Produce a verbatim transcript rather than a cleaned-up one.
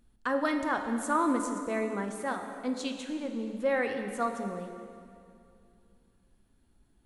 I went up and saw Missus Barry myself, and she treated me very insultingly.